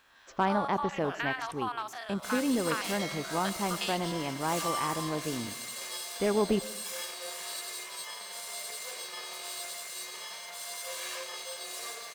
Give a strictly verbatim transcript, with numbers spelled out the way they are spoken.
final episodes next week, including the return of his longtime frenemy and rival Adam Levine. There will be